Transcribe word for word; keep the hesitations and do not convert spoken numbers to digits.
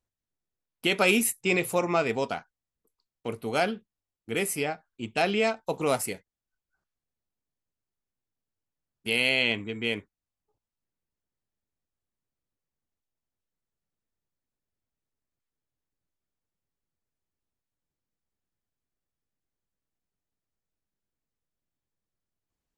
¿Qué país tiene forma de bota? ¿Portugal, Grecia, Italia o Croacia? Bien, bien, bien.